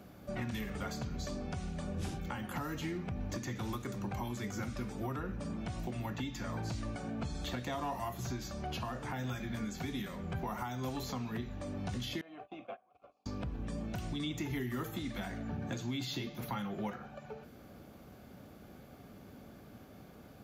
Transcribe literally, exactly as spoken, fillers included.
and their investors. I encourage you to take a look at the proposed exemptive order for more details. Check out our office's chart highlighted in this video for a high-level summary and share your feedback with us. We need to hear your feedback as we shape the final order.